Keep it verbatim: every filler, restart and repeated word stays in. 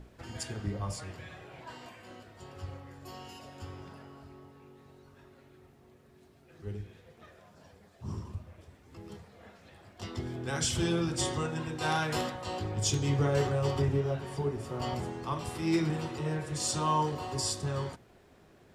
It's gonna be awesome. Ready? Nashville, it's burning tonight. It should be right around, baby, like a forty-five. I'm feeling every song this town.